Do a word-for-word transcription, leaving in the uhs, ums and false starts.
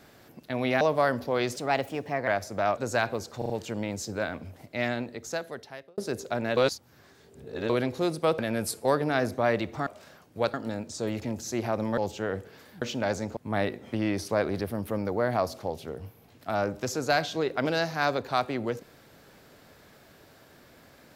And we ask all of our employees to write a few paragraphs about what Zappos culture means to them. And except for typos, it's unedited. It includes both, and it's organized by department, what department, so you can see how the culture, merchandising might be slightly different from the warehouse culture. Uh, this is actually, I'm going to have a copy with